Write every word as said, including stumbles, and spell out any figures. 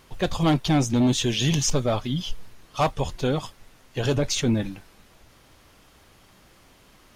quatre-vingt-quinze de Monsieur Gilles Savary, rapporteur et rédactionnel.